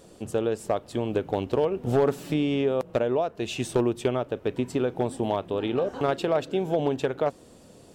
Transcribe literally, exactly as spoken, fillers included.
Înțeles, acțiuni de control, vor fi preluate și soluționate petițiile consumatorilor. În același timp vom încerca